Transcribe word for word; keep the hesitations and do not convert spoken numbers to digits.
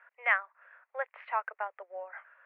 Now, let's talk about the war.